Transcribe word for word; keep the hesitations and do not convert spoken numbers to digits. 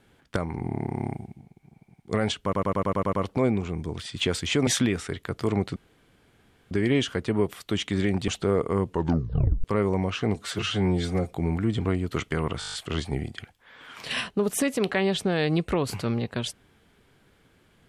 там раньше портной нужен был, сейчас еще слесарь, которому ты доверяешь хотя бы в точке зрения, что правила машины к совершенно незнакомым людям, ее тоже первый раз в жизни видели. Ну вот с этим, конечно, непросто, мне кажется.